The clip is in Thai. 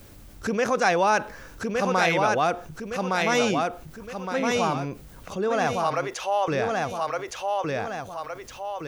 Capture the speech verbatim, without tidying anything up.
คือไม่เข้าใจว่าคือไม่เข้าใจแบบว่าคือทำไมแบบว่าทำไมไม่ความเขาเรียกว่าอะไรความรับผิดชอบเลยความรับผิดชอบเลยความรับผิดชอบเลย